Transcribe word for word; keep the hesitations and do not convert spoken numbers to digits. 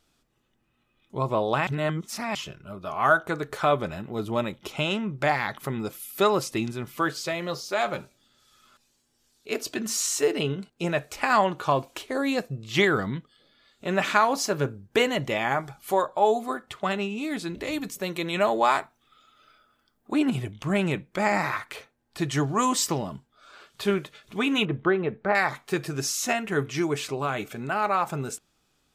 Well, the last session of the Ark of the Covenant was when it came back from the Philistines in First Samuel seven. It's been sitting in a town called Kiriath-Jearim in the house of Abinadab for over twenty years. And David's thinking, you know what? We need to bring it back to Jerusalem. To, we need to bring it back to, to the center of Jewish life and not off in this